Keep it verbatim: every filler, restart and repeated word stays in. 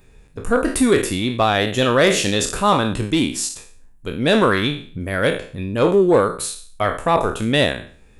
The perpetuity by generation is common to beasts, but memory, merit, and noble works are proper to men.